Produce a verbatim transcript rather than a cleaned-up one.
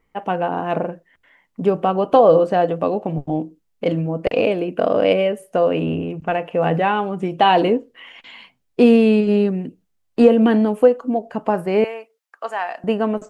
a pagar, yo pago todo, o sea, yo pago como el motel y todo esto y para que vayamos y tales. Y, y el man no fue como capaz de, o sea, digamos